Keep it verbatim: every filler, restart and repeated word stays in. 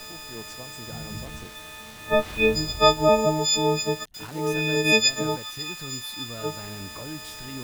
Tokio zwanzig einundzwanzig. Alexander Zverev erzählt uns über seinen Goldtriumph